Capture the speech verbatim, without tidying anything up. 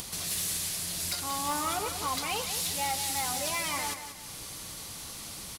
หอมหอมไหมอย่าแมวเนี่ย